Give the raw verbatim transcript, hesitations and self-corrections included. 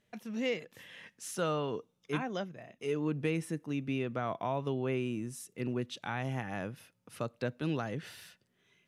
Got some hits. So it, I love that. It would basically be about all the ways in which I have fucked up in life